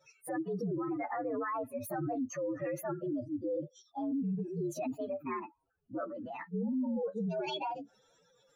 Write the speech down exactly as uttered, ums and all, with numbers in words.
something to one of the other wives or somebody told her something that he did, and he shouldn't say that's not what went down. Ooh, either way, that